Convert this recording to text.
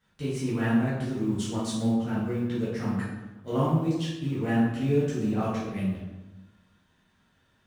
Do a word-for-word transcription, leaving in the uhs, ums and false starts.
Casey ran back to the roots once more, clambering to the trunk, along which he ran clear to the outer end.